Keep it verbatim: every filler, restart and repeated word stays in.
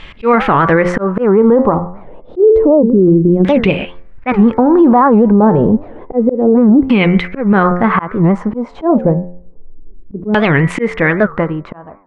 Your father is so very liberal. He told me the other day that he only valued money as it allowed him to promote the happiness of his children. The brother and sister looked at each other.